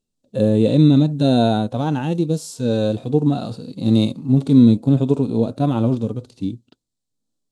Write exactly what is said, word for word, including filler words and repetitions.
آه، يا اما ماده طبعا عادي، بس آه، الحضور ما يعني ممكن يكون الحضور وقتها ما عليهوش درجات كتير.